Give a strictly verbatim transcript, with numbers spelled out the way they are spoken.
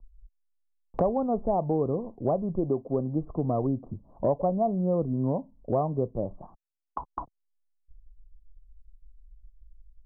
Kawuono saa aboro wadhi tedo kuon gi skuma wiki. Ok wanyal nyiewo ring'o, waonge pesa.